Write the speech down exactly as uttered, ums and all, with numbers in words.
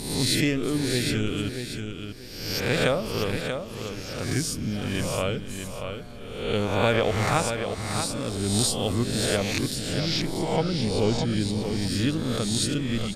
Uns fehlen irgendwelche, irgendwelche Sprecher oder Statisten in dem Fall. Äh, weil wir auch einen Cast müssen, also wir müssen auch wirklich, wir haben vierzig Filme bekommen, die sollten wir synchronisieren und dann mussten wir die